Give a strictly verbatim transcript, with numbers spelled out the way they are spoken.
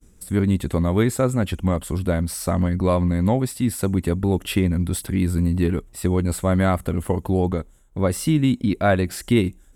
Сверните то на Вейса, значит мы обсуждаем самые главные новости и события блокчейн-индустрии за неделю. Сегодня с вами авторы форклога Василий и Алекс Кей.